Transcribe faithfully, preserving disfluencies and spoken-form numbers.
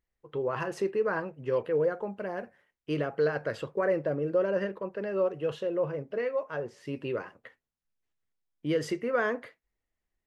Tú vas al Citibank, yo que voy a comprar, y la plata, esos cuarenta mil dólares del contenedor, yo se los entrego al Citibank. Y el Citibank